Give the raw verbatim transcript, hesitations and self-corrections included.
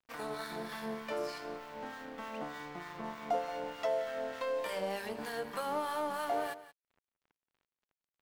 There in the bar.